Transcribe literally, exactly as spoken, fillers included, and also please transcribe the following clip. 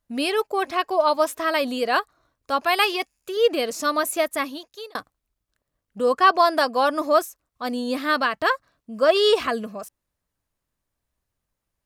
मेरो कोठाको अवस्थालाई लिएर तपाईँलाई यति धेर समस्या चाहिँ किन? ढोका बन्द गर्नुहोस् अनि यहाँबाट गइहाल्नुहोस्।